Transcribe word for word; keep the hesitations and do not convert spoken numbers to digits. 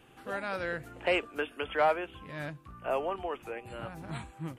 For another. Hey, Mister Obvious? Yeah. Uh, one more thing. Uh, uh-huh.